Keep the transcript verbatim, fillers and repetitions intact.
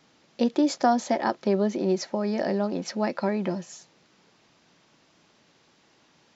eighty stalls set up tables in its foyer along its wide corridors